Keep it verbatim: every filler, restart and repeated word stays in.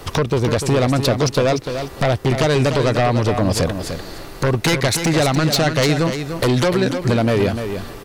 Cortes de Castilla-La Mancha Cospedal para explicar el dato que acabamos de conocer. ¿Por qué Castilla-La Mancha ha caído el doble de la media?